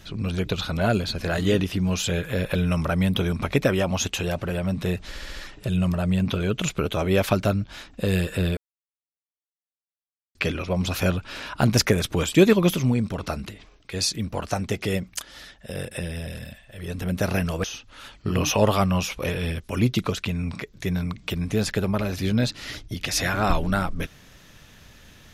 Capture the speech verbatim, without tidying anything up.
unos directores generales. Es decir, ayer hicimos eh, el nombramiento de un paquete, habíamos hecho ya previamente el nombramiento de otros, pero todavía faltan eh, eh, que los vamos a hacer antes que después. Yo digo que esto es muy importante, que es importante que eh, eh, evidentemente renovemos los órganos eh, políticos, quien, quien, quien tienes que tomar las decisiones, y que se haga una